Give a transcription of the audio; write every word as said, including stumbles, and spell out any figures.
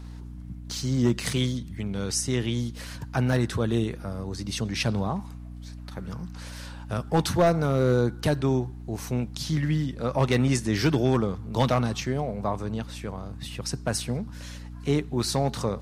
qui écrit une série Anna l'étoilée euh, aux éditions du Chat Noir. C'est très bien. Euh, Antoine euh, Cadeau, au fond, qui lui euh, organise des jeux de rôle grandeur nature. On va revenir sur, euh, sur cette passion. Et au centre